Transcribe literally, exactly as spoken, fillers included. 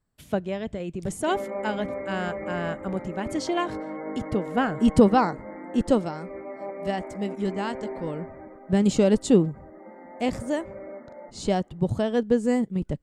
מפגרת הייתי. בסוף, המוטיבציה שלך היא טובה. היא טובה, היא טובה, ואת יודעת הכל. ואני שואלת שוב, איך זה שאת בוחרת בזה,